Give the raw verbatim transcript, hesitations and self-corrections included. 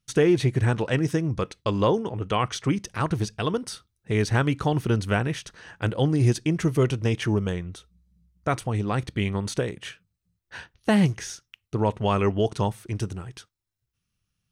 stage he could handle anything, but alone on a dark street, out of his element, his hammy confidence vanished, and only his introverted nature remained. That's why he liked being on stage. Thanks. The Rottweiler walked off into the night.